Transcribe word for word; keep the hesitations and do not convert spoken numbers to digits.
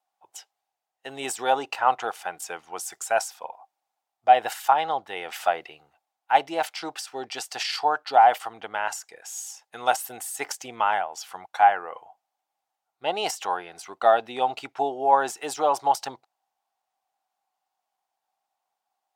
and the Israeli counteroffensive was successful. By the final day of fighting, I D F troops were just a short drive from Damascus and less than sixty miles from Cairo. Many historians regard the Yom Kippur War as Israel's most important